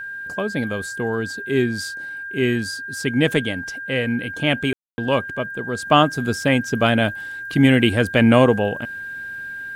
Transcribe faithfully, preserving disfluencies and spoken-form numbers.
Closing of those stores is is significant, and it can't be overlooked, but the response of the Saint Sabina community has been notable.